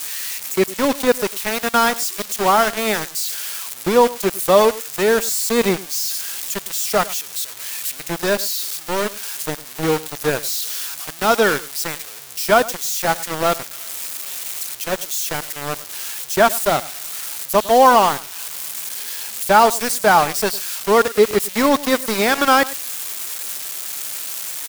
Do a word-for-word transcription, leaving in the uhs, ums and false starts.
If you'll give the Canaanites into our hands, we'll devote their cities to destruction. So if you do this, Lord, then we'll do this. Another example, Judges chapter eleven. Judges chapter eleven. Jephthah, the moron, vows this vow. He says, Lord, if you will give the Ammonite